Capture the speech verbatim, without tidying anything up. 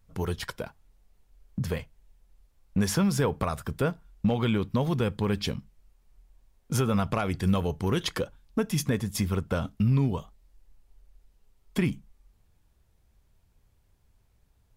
поръчката. две. Не съм взел пратката, мога ли отново да я поръчам? За да направите нова поръчка, натиснете цифрата нула. три.